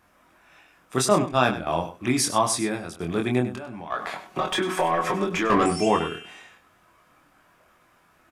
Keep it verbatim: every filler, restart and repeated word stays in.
For some time now, Lise Assia has been living in Denmark, not too far from the German border.